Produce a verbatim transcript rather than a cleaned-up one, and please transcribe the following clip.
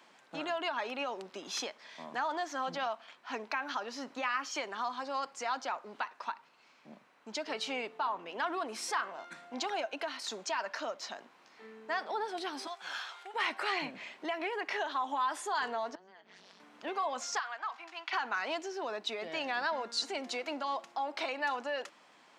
一六六还一六五底线，嗯、然后我那时候就很刚好就是压线，然后他说只要缴五百块，嗯、你就可以去报名。然后如果你上了，你就会有一个暑假的课程。然后我那时候就想说，五百块两个月的课好划算哦，就是。如果我上了，那我拼拼看嘛，因为这是我的决定啊。那我之前决定都 OK， 那我这